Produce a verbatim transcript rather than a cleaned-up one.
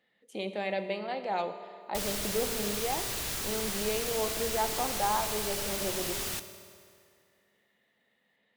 Sim, então era bem legal. A gente dormia e um dia e no outro já acordava e já tinha jogo do